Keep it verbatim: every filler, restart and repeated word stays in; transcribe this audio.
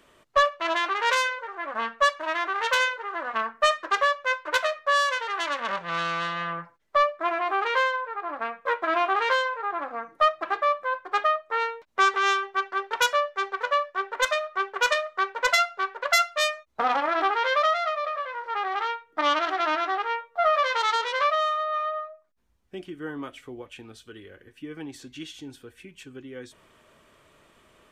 Thank you very much for watching this video. If you have any suggestions for future videos,